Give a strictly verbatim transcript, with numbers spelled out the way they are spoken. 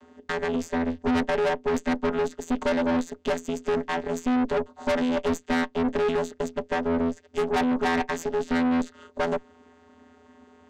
Analizar. Una tarea puesta por los psicólogos que asisten al recinto. Jorge está entre los espectadores. Llegó al lugar hace dos años cuando